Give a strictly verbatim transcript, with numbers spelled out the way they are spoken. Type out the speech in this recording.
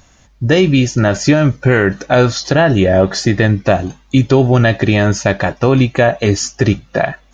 Davis nació en Perth, Australia Occidental, y tuvo una crianza católica estricta.